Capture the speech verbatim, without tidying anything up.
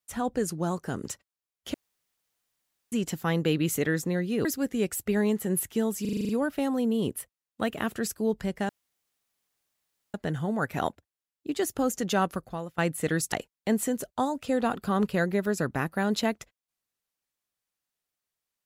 help is welcomed. It's easy to find babysitters near you with the experience and skills your family needs, like after-school pickup and homework help. You just post a job for qualified sitters today, and since all care dot com caregivers are background checked,